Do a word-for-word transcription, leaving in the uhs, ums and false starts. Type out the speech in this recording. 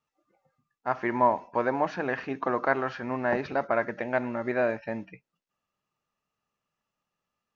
Afirmó: "Podemos elegir colocarlos en una isla para que tengan una vida decente.